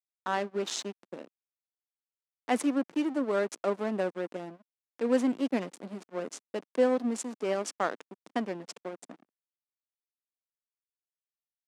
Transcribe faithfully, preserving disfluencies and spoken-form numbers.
I wish she could." As he repeated the words over and over again, there was an eagerness in his voice that filled Missus Dale's heart with tenderness towards him.